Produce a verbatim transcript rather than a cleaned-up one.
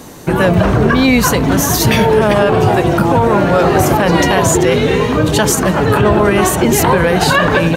The music was superb, the choral work was fantastic, just a glorious, inspirational evening.